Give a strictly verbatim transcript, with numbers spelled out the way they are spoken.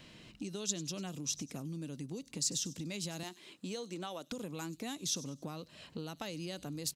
i dos en zona rústica, el número divuit, que se suprimeix ara, i el dinou a Torreblanca, i sobre el qual la paeria també es